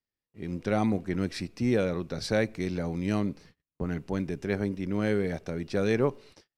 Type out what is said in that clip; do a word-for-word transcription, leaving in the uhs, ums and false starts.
un tramo que no existía de Ruta seis, que es la unión con el puente trescientos veintinueve hasta Vichadero,